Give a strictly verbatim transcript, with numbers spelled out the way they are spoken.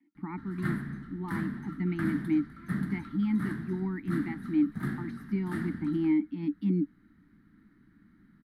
properties life of the management, the hands of your investment are still with the hand in, in